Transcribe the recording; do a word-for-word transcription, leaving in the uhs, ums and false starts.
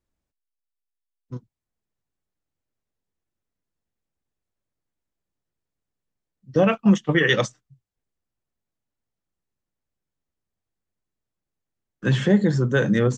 مم. ده رقم مش طبيعي اصلا. مش فاكر صدقني، بس